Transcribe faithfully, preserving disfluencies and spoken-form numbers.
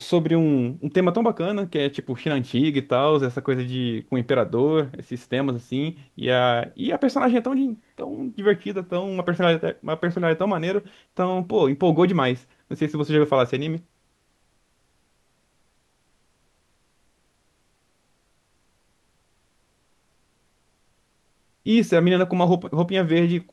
sobre um, um tema tão bacana, que é tipo China Antiga e tal, essa coisa de com o imperador, esses temas assim, e a, e a personagem é tão, di- tão divertida, tão, uma personalidade, uma personalidade tão maneiro, então, pô, empolgou demais. Não sei se você já ouviu falar desse anime. Isso, é a menina com uma roupa, roupinha verde